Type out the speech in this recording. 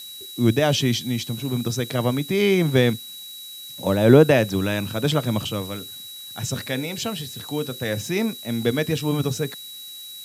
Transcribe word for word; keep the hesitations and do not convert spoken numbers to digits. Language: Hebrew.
הוא יודע שנשתמשו במטוסי קרב אמיתיים, ואולי הוא לא יודע את זה, אולי אני מחדש לכם עכשיו, אבל השחקנים שם ששיחקו את הטייסים, הם באמת ישבו במטוסי קרב.